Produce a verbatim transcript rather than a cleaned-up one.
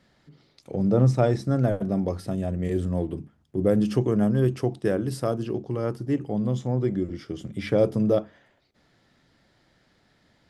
Onların sayesinde nereden baksan yani mezun oldum. Bu bence çok önemli ve çok değerli. Sadece okul hayatı değil, ondan sonra da görüşüyorsun. İş hayatında